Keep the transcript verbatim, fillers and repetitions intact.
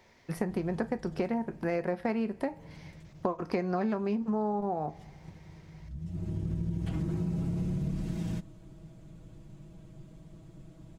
el sentimiento que tú quieres de referirte, porque no es lo mismo